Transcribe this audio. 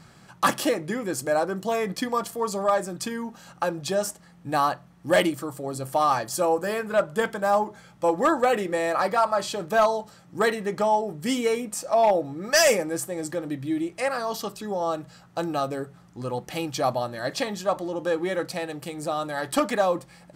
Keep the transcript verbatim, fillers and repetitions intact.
I can't do this, man. I've been playing too much Forza Horizon two. I'm just not ready for Forza five. So they ended up dipping out, but we're ready, man. I got my Chevelle ready to go. V eight. Oh, man, this thing is going to be beauty. And I also threw on another little paint job on there. I changed it up a little bit. We had our Tandem Kings on there. I took it out.